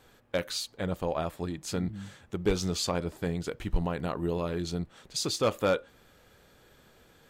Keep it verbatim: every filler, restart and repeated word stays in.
ex-N F L athletes and mm-hmm. the business side of things that people might not realize, and just the stuff that